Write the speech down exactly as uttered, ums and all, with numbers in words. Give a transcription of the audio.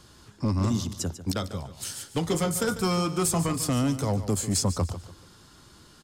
Mmh. L'Égypte. D'accord. Donc vingt-sept deux cent vingt-cinq quarante-neuf huit cent quatre.